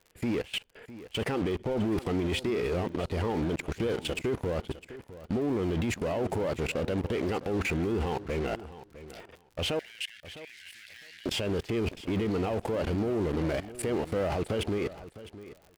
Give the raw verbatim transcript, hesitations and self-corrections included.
firs. Så kom det et påbud fra ministeriet om, at til havnen den skulle slette sig søkortet. Molerne de skulle afkortes, og den på den gang bruges som nødhavn længere. Og så sandet til, i det man afkortede molerne med femogfyrre til halvtreds meter.